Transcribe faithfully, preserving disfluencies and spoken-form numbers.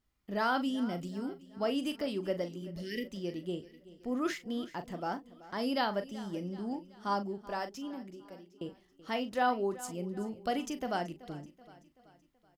ರಾವಿ ನದಿಯು ವೈದಿಕ ಯುಗದಲ್ಲಿ ಭಾರತೀಯರಿಗೆ ಪುರುಷ್ಣಿ ಅಥವಾ ಐರಾವತಿ ಎಂದೂ ಹಾಗೂ ಪ್ರಾಚೀನ ಗ್ರೀಕರಿಗೆ ಹೈಡ್ರಾವೋಟ್ಸ್ ಎಂದೂ ಪರಿಚಿತವಾಗಿತ್ತು.